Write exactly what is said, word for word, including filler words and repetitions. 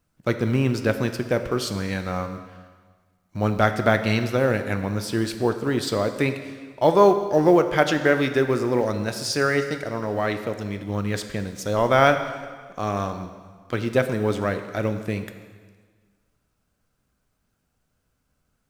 like the memes definitely took that personally, and um, won back-to-back games there and won the series four three. So I think, although although what Patrick Beverley did was a little unnecessary, I think, I don't know why he felt the need to go on E S P N and say all that, um, but he definitely was right. I don't think